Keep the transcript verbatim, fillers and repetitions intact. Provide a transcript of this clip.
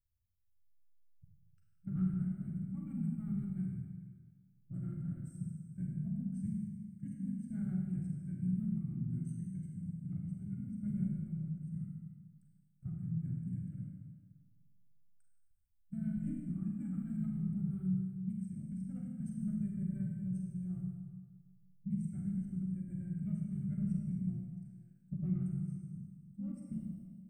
Tämän valmennetaan todennäköisesti sitten lopuksi kysymyksiä läpi ja sitten jaetaan myös yhteistyöoppilaisten edustajia, joilta voi kysyä tarkempia tietoja. Ilta-aiheena meillä on tänään miksi opiskella yhteiskuntatieteitä ja filosofiaa, mistä yhteiskuntatieteiden ja filosofian perusopinto kokonaisuus koostuu.